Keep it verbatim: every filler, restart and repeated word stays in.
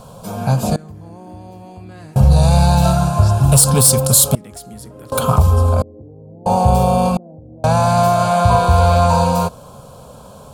I feel home at last. Exclusive to speed x music dot com.